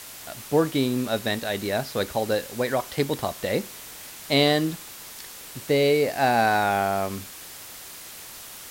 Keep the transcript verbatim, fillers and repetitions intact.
board game event idea, so I called it White Rock Tabletop Day. And they um,